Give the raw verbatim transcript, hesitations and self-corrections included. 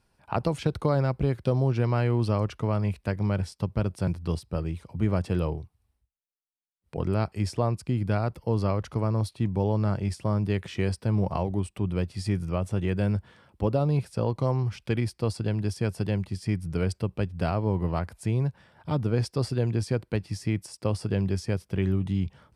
A to všetko aj napriek tomu, že majú zaočkovaných takmer sto percent dospelých obyvateľov. Podľa islandských dát o zaočkovanosti bolo na Islande k šiestemu augustu dvetisícdvadsaťjeden podaných celkom štyristosedemdesiatsedem tisíc dvestopäť dávok vakcín a dvestosedemdesiatpäť tisíc stosedemdesiattri ľudí